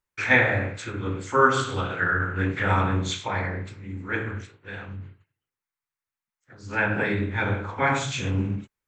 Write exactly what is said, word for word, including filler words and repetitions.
pen to the first letter that God inspired to be written to them. Because then they had a question